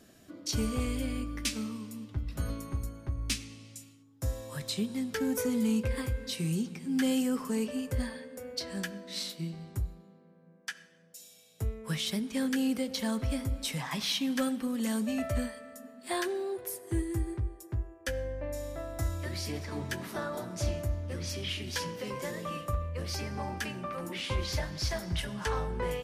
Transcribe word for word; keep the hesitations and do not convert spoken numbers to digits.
借口，我只能独自离开，去一个没有回忆的城市。我删掉你的照片，却还是忘不了你的样子。有些痛无法忘记，有些是心扉得意，有些梦并不是想象中好美。